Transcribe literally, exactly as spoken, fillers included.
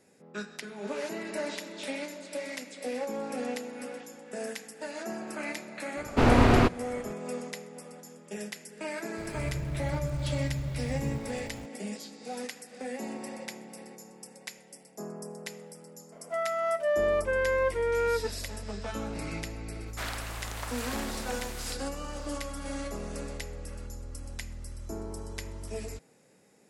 But the way that she treats me, it's better than every girl in the world. And every girl she gave me is like baby. It's just in my body. Feels like summer.